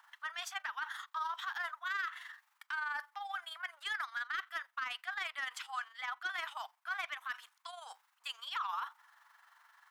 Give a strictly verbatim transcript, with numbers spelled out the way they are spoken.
มันไม่ใช่แบบว่าอ๋อเผอิญว่าเอ่อตู้นี้มันยื่นออกมามากเกินไปก็เลยเดินชนแล้วก็เลยหกก็เลยเป็นความผิดตู้อย่างนี้หรอ